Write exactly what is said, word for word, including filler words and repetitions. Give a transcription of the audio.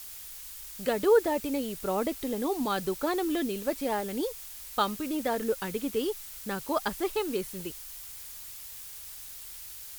గడువు దాటిన ఈ ప్రాడక్టులను మా దుకాణంలో నిల్వ చేయాలని పంపిణీదారులు అడిగితే నాకు అసహ్యం వేసింది.